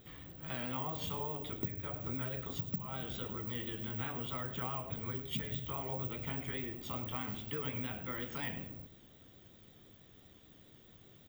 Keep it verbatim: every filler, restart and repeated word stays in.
and also to pick up the medical supplies that were needed, and that was our job, and we chased all over the country, sometimes doing that very thing.